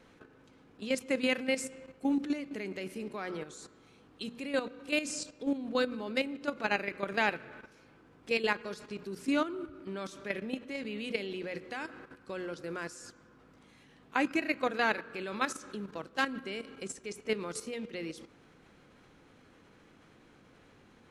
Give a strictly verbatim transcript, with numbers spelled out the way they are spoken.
Y este viernes cumple treinta y cinco años. Y creo que es un buen momento para recordar que la Constitución nos permite vivir en libertad con los demás. Hay que recordar que lo más importante es que estemos siempre dispuestos